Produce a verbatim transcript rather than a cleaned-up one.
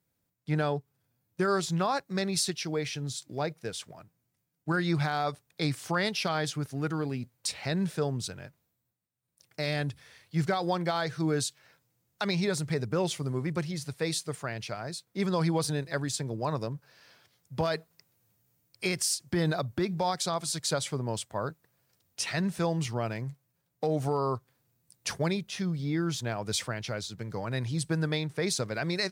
You know, there's not many situations like this one where you have a franchise with literally ten films in it. And you've got one guy who is, I mean, he doesn't pay the bills for the movie, but he's the face of the franchise, even though he wasn't in every single one of them. But it's been a big box office success for the most part. ten films running over twenty-two years now, this franchise has been going, and he's been the main face of it. I mean,